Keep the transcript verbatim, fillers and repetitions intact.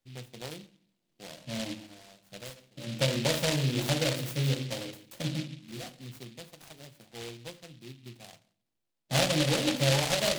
بصلاية اه وفراخ. انت البصل حاجة أساسية في الطبيخ. لا مش البصل حاجة أساسية، هو البصل بيدي طعم. اه انا بقول لك هو حاجة